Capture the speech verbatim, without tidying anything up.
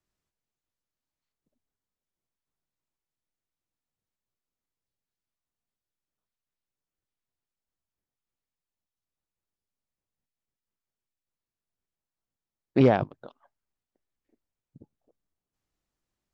Iya, betul.